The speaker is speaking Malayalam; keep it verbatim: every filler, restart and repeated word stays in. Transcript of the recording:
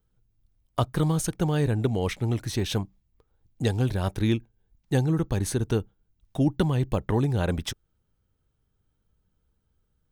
അക്രമാസക്തമായ രണ്ട് മോഷണങ്ങൾക്ക് ശേഷം ഞങ്ങൾ രാത്രിയിൽ ഞങ്ങളുടെ പരിസരത്ത് കൂട്ടമായി പട്രോളിംഗ് ആരംഭിച്ചു.